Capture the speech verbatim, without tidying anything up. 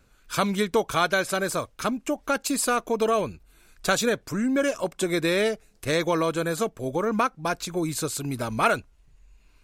함길도 가달산에서 감쪽같이 쌓고 돌아온 자신의 불멸의 업적에 대해 대궐어전에서 보고를 막 마치고 있었습니다마는